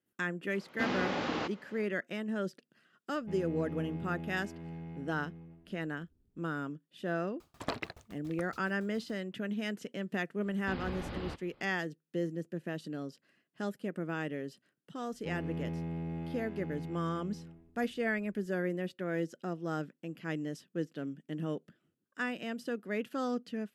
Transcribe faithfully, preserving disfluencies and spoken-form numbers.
I'm Joyce Gerber, the creator and host of the award-winning podcast, The Canna Mom Show. And we are on a mission to enhance the impact women have on this industry as business professionals, healthcare providers, policy advocates, caregivers, moms, by sharing and preserving their stories of love and kindness, wisdom, and hope. I am so grateful to have